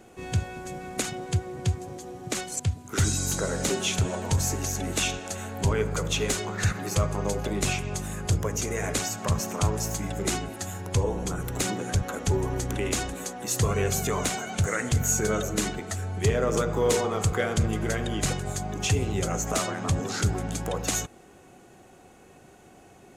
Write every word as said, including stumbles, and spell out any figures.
Жизнь скоротечна, вопросы извечны. Ноев ковчег наш внезапно дал трещину. Мы потерялись в пространстве и времени. Кто мы, откуда, какое мы племя. История стерта, границы размыты. Вера закована в камне гранита. Учение расставлено лживой гипотезой.